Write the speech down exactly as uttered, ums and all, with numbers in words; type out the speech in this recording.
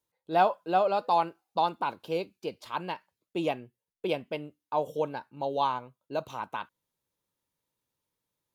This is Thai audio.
แล้วแล้วแล้วตอนตอนตัดเค้กเจ็ดชั้นน่ะเปลี่ยนเปลี่ยนเป็นเอาคนน่ะมาวางแล้วผ่าตัด